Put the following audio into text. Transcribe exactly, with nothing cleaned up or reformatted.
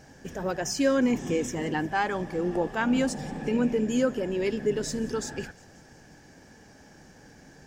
Estas vacaciones que se adelantaron, que hubo cambios, tengo entendido que a nivel de los centros